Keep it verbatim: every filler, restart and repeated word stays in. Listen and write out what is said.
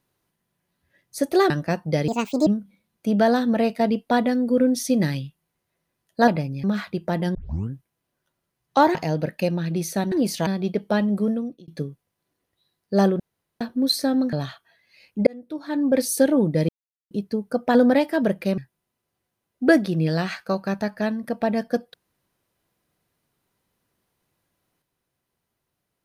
Setelah berangkat dari Refidim, tibalah mereka di padang gurun Sinai. Ladanya kemah di padang gurun. Orang Israel berkemah di sana Israel di depan gunung itu. Lalu Musa mengalah dan Tuhan berseru dari itu kepada mereka berkemah. Beginilah kau katakan kepada ketua